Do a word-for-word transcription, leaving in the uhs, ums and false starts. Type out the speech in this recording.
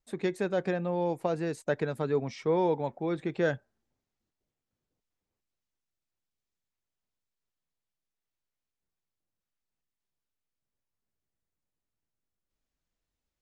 O que que você tá querendo fazer? Você tá querendo fazer algum show, alguma coisa? O que que é?